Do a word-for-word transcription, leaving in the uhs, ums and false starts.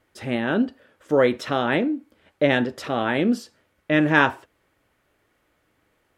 hand for a time and times and hath.